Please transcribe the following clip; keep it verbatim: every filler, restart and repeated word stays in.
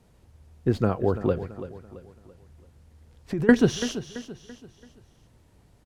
is not worth living. See, there's a